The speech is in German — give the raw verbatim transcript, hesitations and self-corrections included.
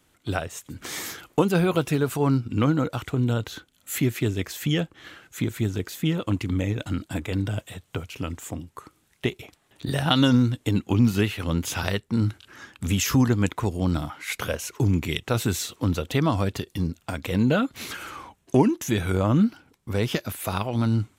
leisten. Unser Hörertelefon null null achthundert vier vier sechs vier vier vier sechs vier und die Mail an agenda at deutschlandfunk punkt de. Lernen in unsicheren Zeiten, wie Schule mit Corona-Stress umgeht. Das ist unser Thema heute in Agenda. Und wir hören, welche Erfahrungen